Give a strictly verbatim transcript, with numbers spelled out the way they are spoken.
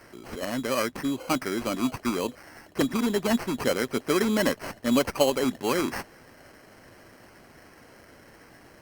And there are two hunters on each field competing against each other for thirty minutes in what's called a brace.